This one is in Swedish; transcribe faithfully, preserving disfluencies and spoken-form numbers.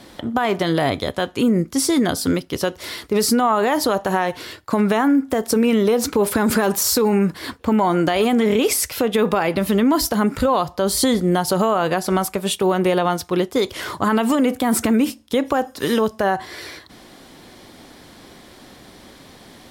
Biden-läget, att inte synas så mycket. Så att det är väl snarare så att det här konventet som inleds på framförallt Zoom på måndag är en risk för Joe Biden, för nu måste han prata och synas och höra så man ska förstå en del av hans politik. Och han har vunnit ganska mycket på att låta